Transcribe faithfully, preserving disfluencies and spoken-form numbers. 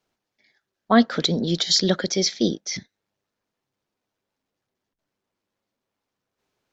Why couldn't you just look at his feet?